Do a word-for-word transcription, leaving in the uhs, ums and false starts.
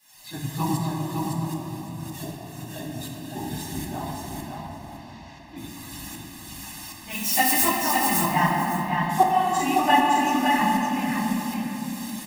내시까지 속도가 됩니다. 폭염주의보가 주의보가